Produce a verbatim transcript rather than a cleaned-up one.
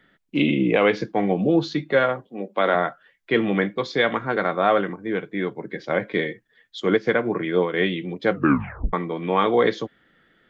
y a veces pongo música como para que el momento sea más agradable, más divertido, porque sabes que suele ser aburridor, ¿eh? Y muchas veces cuando no hago eso